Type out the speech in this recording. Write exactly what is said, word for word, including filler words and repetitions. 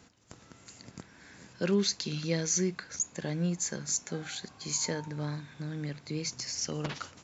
русский язык страница сто шестьдесят два номер двести сорок